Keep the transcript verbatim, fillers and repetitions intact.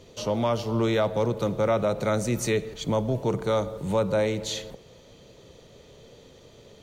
șomajului a apărut în perioada tranziției și mă bucur că văd aici